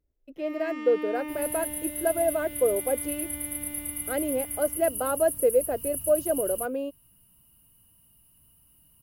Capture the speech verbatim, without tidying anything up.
केंद्रांत दोतोराक मेळपाक इतलो वेळ वाट पळोवपाची? आनी हे असले बाबत सेवेखातीर पयशे मोडप आमी?